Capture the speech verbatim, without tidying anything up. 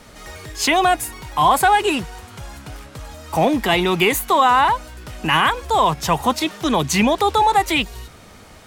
週末大騒ぎ。今回のゲストはなんとチョコチップの地元友達。